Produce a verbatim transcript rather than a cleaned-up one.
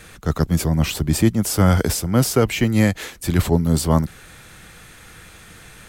Как отметила наша собеседница, эс эм эс-сообщения, телефонный звонок.